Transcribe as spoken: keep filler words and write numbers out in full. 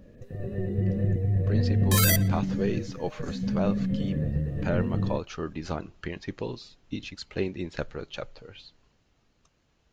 Principles and Pathways offers twelve key permaculture design principles, each explained in separate chapters.